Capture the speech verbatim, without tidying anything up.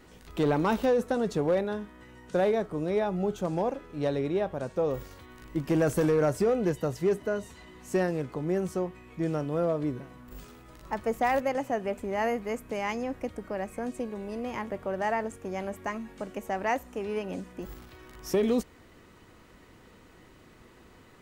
Que la magia de esta Nochebuena traiga con ella mucho amor y alegría para todos. Y que la celebración de estas fiestas sean el comienzo de una nueva vida. A pesar de las adversidades de este año, que tu corazón se ilumine al recordar a los que ya no están, porque sabrás que viven en ti. Sé luz